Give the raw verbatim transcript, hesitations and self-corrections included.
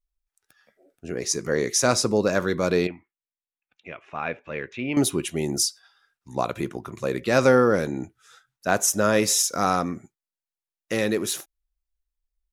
which makes it very accessible to everybody. You got five player teams, which means a lot of people can play together, and that's nice. Um, and it was